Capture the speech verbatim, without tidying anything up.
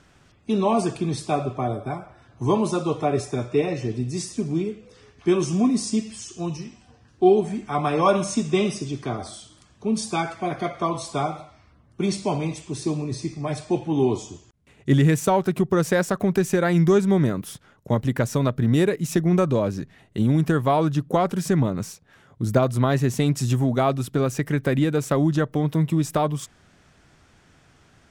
E nós aqui no estado do Paraná vamos adotar a estratégia de distribuir pelos municípios onde houve a maior incidência de casos, com destaque para a capital do estado, principalmente por ser o município mais populoso. Ele ressalta que o processo acontecerá em dois momentos, com aplicação na primeira e segunda dose, em um intervalo de quatro semanas. Os dados mais recentes divulgados pela Secretaria da Saúde apontam que o estado